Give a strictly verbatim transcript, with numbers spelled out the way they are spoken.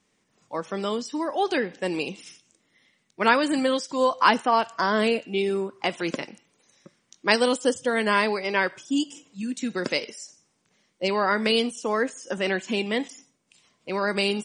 or from those who are older than me. When I was in middle school, I thought I knew everything. My little sister and I were in our peak YouTuber phase. They were our main source of entertainment. They were our main